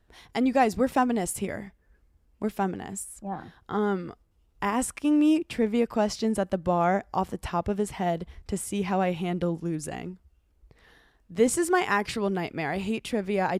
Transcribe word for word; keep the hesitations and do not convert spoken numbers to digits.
And you guys, we're feminists here. We're feminists. Yeah. Um, asking me trivia questions at the bar off the top of his head to see how I handle losing. This is my actual nightmare. I hate trivia. I